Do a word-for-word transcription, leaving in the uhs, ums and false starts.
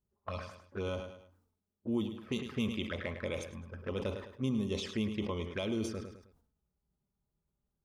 azt úgy fényképeken keresztül mutatja be. Tehát minden egyes fénykép, amit lelősz,